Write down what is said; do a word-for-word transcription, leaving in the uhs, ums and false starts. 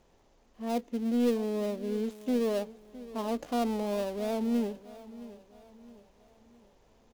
Adliwa Risuwa Akamo Rami